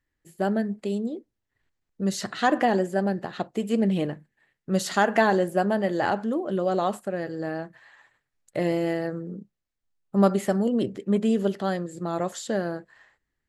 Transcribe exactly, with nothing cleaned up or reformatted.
الزمن تاني، مش هرجع للزمن ده، هبتدي من هنا، مش هرجع للزمن اللي قبله اللي هو العصر ال آم، هما بيسموه medieval times، معرفش